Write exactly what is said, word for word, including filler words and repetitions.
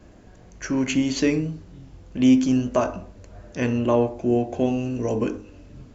Chu Chee Seng Lee Kin Tat and Lau Kuo Kwong Robert